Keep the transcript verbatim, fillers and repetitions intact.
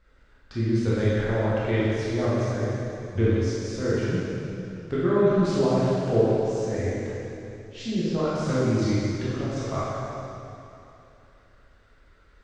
To use the name Howard gave his fiancée, Billy's surgeon, the girl whose life Ford saved. She is not so easy to classify.